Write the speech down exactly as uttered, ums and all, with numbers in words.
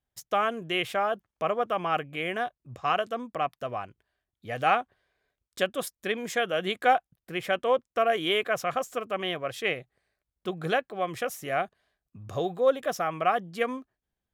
राजस्थान् देशात् पर्वतमार्गेण भारतं प्राप्तवान्, यदा चतुस्त्रिंशदधिकत्रिशतोत्तरएकसहस्रतमे वर्षे तुघलक् वंशस्य भौगोलिकसाम्राज्यं